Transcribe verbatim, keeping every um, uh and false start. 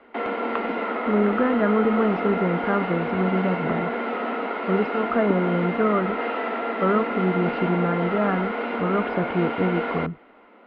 Mu Uganda mulimu ensozi empanvu eziwerera ddala. Olusooka ye Rwenzori, olwokubiri ye Kirimanjaro, olwokusatu ye Elgon.